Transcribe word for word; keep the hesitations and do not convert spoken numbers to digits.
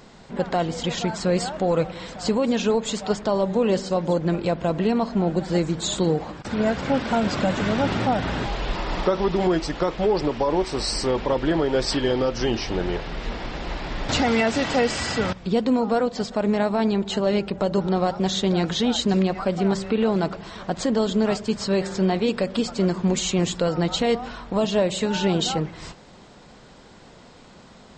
Пытались решить свои споры. Сегодня же общество стало более свободным, и о проблемах могут заявить вслух. Как вы думаете, как можно бороться с проблемой насилия над женщинами? Я думаю, бороться с формированием в человеке подобного отношения к женщинам необходимо с пеленок. Отцы должны растить своих сыновей как истинных мужчин, что означает уважающих женщин.